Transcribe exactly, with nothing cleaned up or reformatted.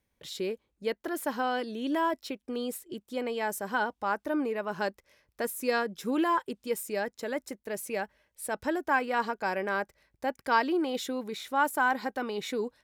वर्षे यत्र सः लीला चिट्णीस् इत्यनया सह पात्रं निरवहत्, तस्य झूला इत्यस्य चलच्चित्रस्य सफलतायाः कारणात् तत्कालीनेषु विश्वासार्हतमेषु